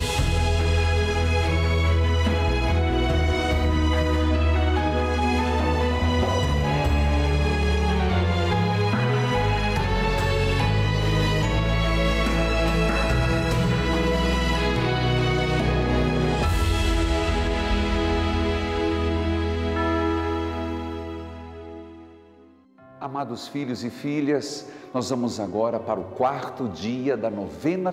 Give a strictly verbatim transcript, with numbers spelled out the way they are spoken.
Amados filhos e filhas, nós vamos agora para o quarto dia da novena